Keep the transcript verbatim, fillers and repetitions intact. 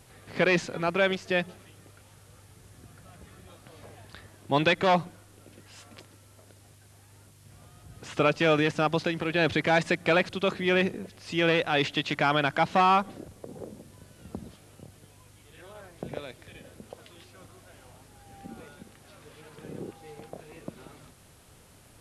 Chris na druhém místě. Monteko ztratil jezdce na poslední protěné překážce. Kelek v tuto chvíli v cíli a ještě čekáme na Kafa. Kelek.